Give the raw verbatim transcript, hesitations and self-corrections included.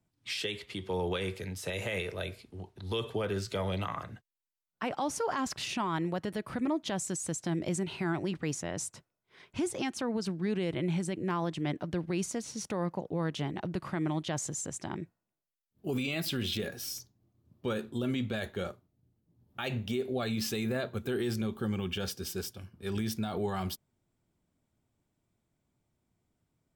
shake people awake and say, hey, like, w- look what is going on. I also asked Sean whether the criminal justice system is inherently racist. His answer was rooted in his acknowledgement of the racist historical origin of the criminal justice system. Well, the answer is yes, but let me back up. I get why you say that, but there is no criminal justice system, at least not where I'm.